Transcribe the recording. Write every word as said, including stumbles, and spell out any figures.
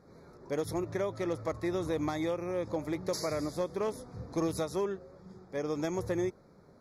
pero son creo que los partidos de mayor conflicto para nosotros, Cruz Azul, pero donde hemos tenido